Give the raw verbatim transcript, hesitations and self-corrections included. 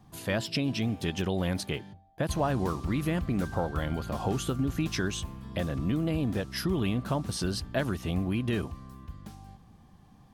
fast-changing digital landscape. That's why we're revamping the program with a host of new features and a new name that truly encompasses everything we do.